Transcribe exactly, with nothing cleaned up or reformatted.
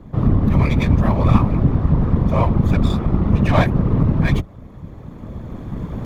Don't want to get in trouble with that one. So, enjoy. Thank you.